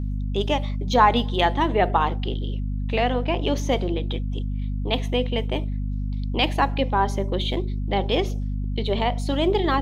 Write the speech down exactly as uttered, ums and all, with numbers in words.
ठीक है, जारी किया था व्यापार के लिए। क्लियर हो गया, ये उससे रिलेटेड थी। नेक्स्ट देख लेते हैं। नेक्स्ट आपके पास है क्वेश्चन, दैट इज जो है सुरेंद्र नाथ